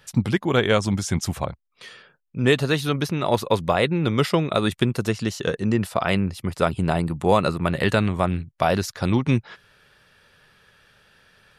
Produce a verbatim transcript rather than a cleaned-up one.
Ein Blick oder eher so ein bisschen Zufall? Nee, tatsächlich so ein bisschen aus, aus beiden, eine Mischung. Also ich bin tatsächlich in den Verein, ich möchte sagen, hineingeboren. Also meine Eltern waren beides Kanuten.